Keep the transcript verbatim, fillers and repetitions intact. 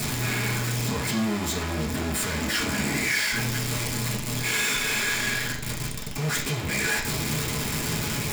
A túlzódó felismerés. Most túl